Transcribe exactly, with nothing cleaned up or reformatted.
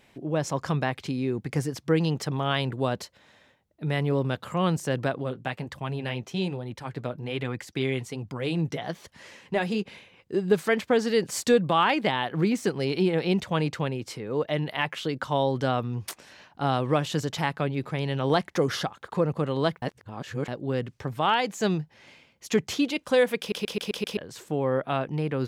Wes, I'll come back to you because it's bringing to mind what Emmanuel Macron said but what, back in twenty nineteen when he talked about NATO experiencing brain death. Now, he, the French president stood by that recently, you know, in twenty twenty-two and actually called um, uh, Russia's attack on Ukraine an electroshock, quote unquote, electroshock that would provide some strategic clarifications for uh, NATO's